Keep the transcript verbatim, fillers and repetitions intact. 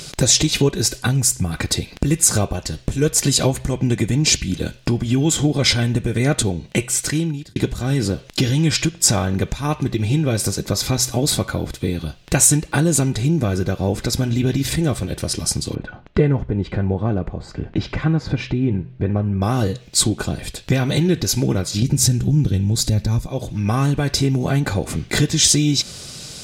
Das Stichwort ist Angstmarketing. Blitzrabatte, plötzlich aufploppende Gewinnspiele, dubios hoch erscheinende Bewertungen, extrem niedrige Preise, geringe Stückzahlen gepaart mit dem Hinweis, dass etwas fast ausverkauft wäre. Das sind allesamt Hinweise darauf, dass man lieber die Finger von etwas lassen sollte. Dennoch bin ich kein Moralapostel. Ich kann es verstehen, wenn man mal zugreift. Wer am Ende des Monats jeden Cent umdrehen muss, der darf auch mal bei Temu einkaufen. Kritisch sehe ich